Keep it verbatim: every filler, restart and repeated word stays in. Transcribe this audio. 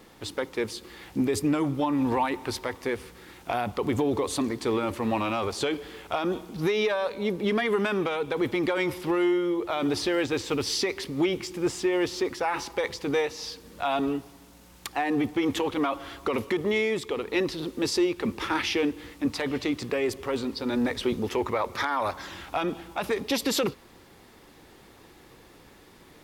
perspectives. And there's no one right perspective, uh, but we've all got something to learn from one another. So um, the, uh, you, you may remember that we've been going through um, the series. There's sort of six weeks to the series, six aspects to this. Um, and we've been talking about God of good news, God of intimacy, compassion, integrity. Today is presence, and then next week we'll talk about power. Um, I think just to sort of